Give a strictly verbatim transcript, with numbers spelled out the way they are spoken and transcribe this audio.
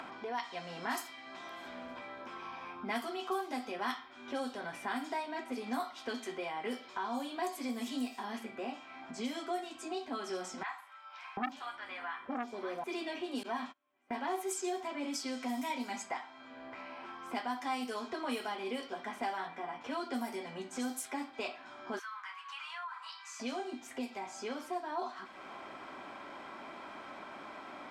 では読みます。なぐみ献立は京都の三大祭りの一つである葵祭の日に合わせてじゅうごにちに登場します。京都ではお祭りの日にはサバ寿司を食べる習慣がありました。サバ街道とも呼ばれる若狭湾から京都までの道を使って保存ができるように塩につけた塩サバを運ぶ